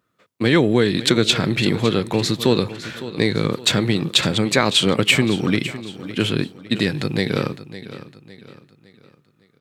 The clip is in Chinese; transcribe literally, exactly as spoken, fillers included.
没有为这个产品或者公司做的那个产品产生价值而去努力，就是一点的那个那个那个。